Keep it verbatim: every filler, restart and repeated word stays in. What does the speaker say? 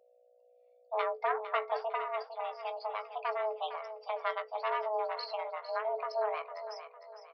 L'autor participa en les tradicions elàstiques antigues, sense recusar les innovacions harmòniques modernes.